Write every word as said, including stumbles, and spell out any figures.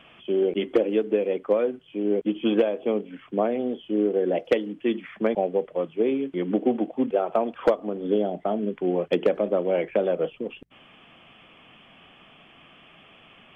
sur les périodes de récolte, sur l'utilisation du chemin, sur la qualité du chemin qu'on va produire. Il y a beaucoup, beaucoup d'ententes qu'il faut harmoniser ensemble pour être capable d'avoir accès à la ressource.